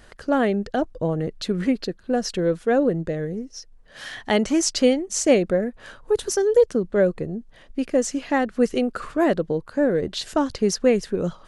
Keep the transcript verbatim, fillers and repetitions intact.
climbed up on it to reach a cluster of rowan berries, and his tin sabre, which was a little broken, because he had with incredible courage fought his way through a